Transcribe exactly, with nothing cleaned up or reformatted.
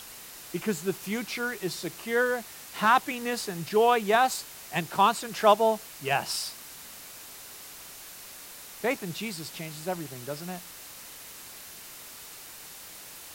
because the future is secure. Happiness and joy, yes. And constant trouble, yes. Faith in Jesus changes everything, doesn't it?